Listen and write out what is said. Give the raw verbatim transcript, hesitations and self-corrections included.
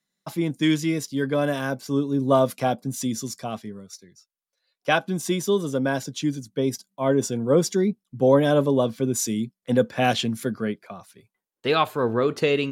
coffee enthusiast, you're going to absolutely love Captain Cecil's Coffee Roasters. Captain Cecil's is a Massachusetts-based artisan roastery born out of a love for the sea and a passion for great coffee. They offer a rotating